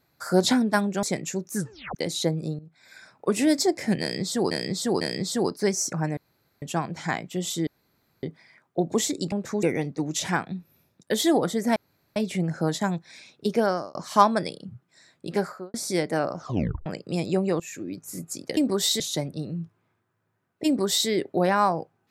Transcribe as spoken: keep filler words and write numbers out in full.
合唱当中显出自己的声音。我觉得这可能是我可能是我可能是我最喜欢的状态，就是我不是一个突人独唱，而是我是在一群合唱一个 harmony 一个和谐的合唱里面拥有属于自己的，并不是声音，并不是我要